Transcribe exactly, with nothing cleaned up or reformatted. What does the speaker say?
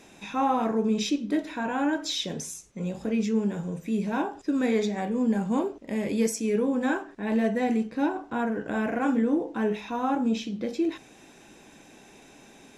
حار من شدة حرارة الشمس، يعني يخرجونهم فيها ثم يجعلونهم يسيرون على ذلك الرمل الحار من شدة الحر.